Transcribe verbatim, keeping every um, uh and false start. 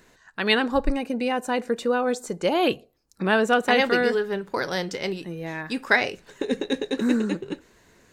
I mean, I'm hoping I can be outside for two hours today. And I was outside I know, for... but you live in Portland and you, yeah. you cray.